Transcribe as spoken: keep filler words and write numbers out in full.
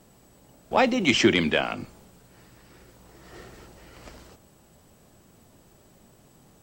Why did you shoot him down?